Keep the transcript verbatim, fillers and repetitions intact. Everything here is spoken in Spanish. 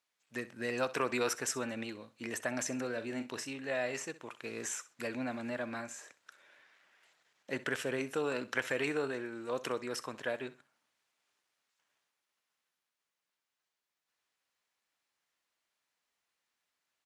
de- del otro dios que es su enemigo. Y le están haciendo la vida imposible a ese porque es de alguna manera más el preferido, el preferido del otro dios contrario.